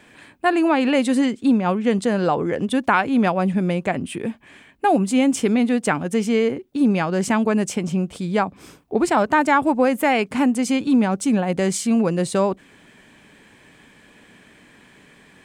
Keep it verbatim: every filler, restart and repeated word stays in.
那另外一类就是疫苗认证的老人，就是打疫苗完全没感觉。那我们今天前面就讲了这些疫苗的相关的前情提要，我不晓得大家会不会在看这些疫苗进来的新闻的时候，